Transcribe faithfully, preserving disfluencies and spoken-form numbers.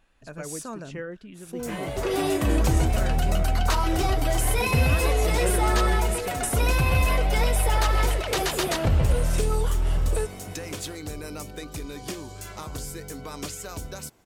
By which the charities of the daydreaming and I'm thinking of you. I was sitting by myself. That's